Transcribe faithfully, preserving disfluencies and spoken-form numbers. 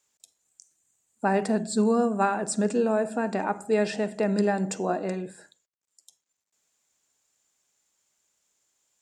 Walter Dzur war als Mittelläufer der Abwehrchef der Millantor-Elf.